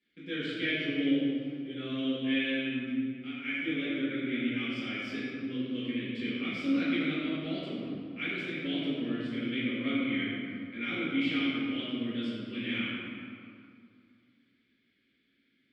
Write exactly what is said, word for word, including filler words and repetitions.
They're sketchable, you know, and I, I feel like they're going to be on the outside sitting look, looking in too. I'm still not giving up on Baltimore. I just think Baltimore is going to make a run here, and I would be shocked if Baltimore doesn't win out.